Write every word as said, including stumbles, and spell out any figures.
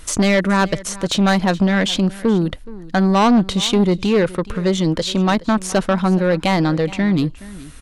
snared rabbits that she might have nourishing food, and longed to shoot a deer for provision that she might not suffer hunger again on their journey.